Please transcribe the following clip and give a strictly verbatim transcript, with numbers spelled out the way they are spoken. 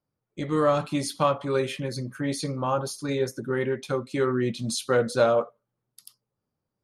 Ibaraki's population is increasing modestly as the Greater Tokyo region spreads out.